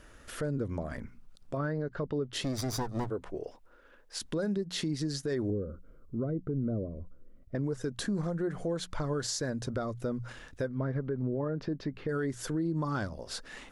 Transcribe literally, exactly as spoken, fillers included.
Friend of mine, buying a couple of cheeses at Liverpool. Splendid cheeses they were, ripe and mellow, and with a two hundred horsepower scent about them that might have been warranted to carry three miles,